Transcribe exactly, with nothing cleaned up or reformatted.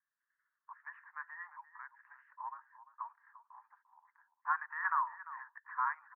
Als nichts mehr ging und plötzlich alles ganz anders wurde. Seine D N A hält kein